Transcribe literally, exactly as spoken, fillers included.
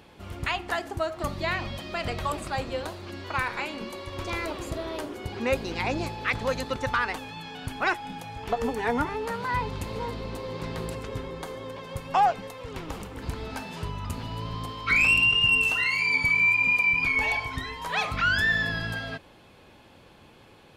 anh trai thưa cột giang bên để con slay dứa pra anh cha lục sơi nè gì ngay nhá anh thôi cho tôi chết ba này hả bật mông này anh hả ôi